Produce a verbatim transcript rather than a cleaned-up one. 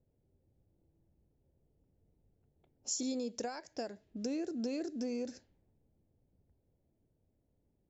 синий трактор дыр дыр дыр